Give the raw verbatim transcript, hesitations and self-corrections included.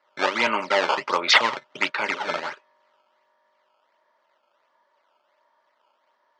Lo había nombrado su provisor, vicario general.